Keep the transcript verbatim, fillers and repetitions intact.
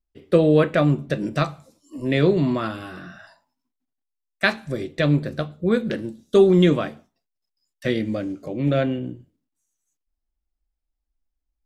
tu ở trong Tịnh Thất, nếu mà các vị trong Tịnh Thất quyết định tu như vậy thì mình cũng nên